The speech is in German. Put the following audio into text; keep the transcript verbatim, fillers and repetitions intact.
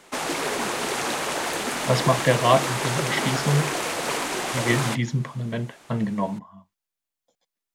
Was macht der Rat mit den Entschließungen, die wir in diesem Parlament angenommen haben?